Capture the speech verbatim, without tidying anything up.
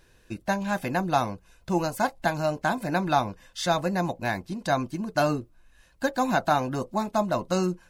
tăng hai phẩy năm lần, thu ngân sách tăng hơn tám phẩy năm lần so với năm một nghìn chín trăm chín mươi tư. Kết cấu hạ tầng được quan tâm đầu tư